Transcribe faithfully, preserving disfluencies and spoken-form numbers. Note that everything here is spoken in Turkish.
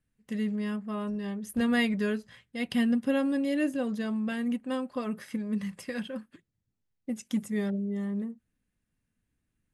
Dream ya falan diyorum. Sinemaya gidiyoruz. Ya kendi paramla niye rezil olacağım? Ben gitmem korku filmine diyorum. Hiç gitmiyorum yani.